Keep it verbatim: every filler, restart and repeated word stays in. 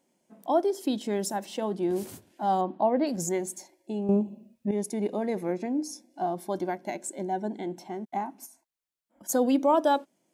All these features I've showed you um, already exist in Visual Studio earlier versions uh, for DirectX eleven and ten apps. So we brought up